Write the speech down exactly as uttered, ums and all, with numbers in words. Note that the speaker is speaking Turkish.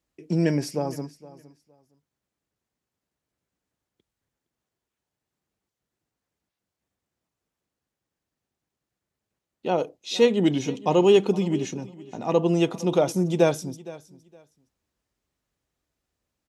inmemesi lazım. Ya şey gibi düşün, araba yakıtı gibi düşünün. Yani arabanın yakıtını koyarsınız, gidersiniz.